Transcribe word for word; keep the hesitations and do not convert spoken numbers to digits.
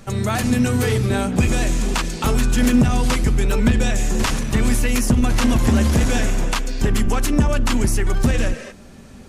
I'm riding in the rave now, way back. I was dreaming, now I wake up in a Maybach. They was saying so much, I'ma feel like payback. They be watching how I do it, say replay that.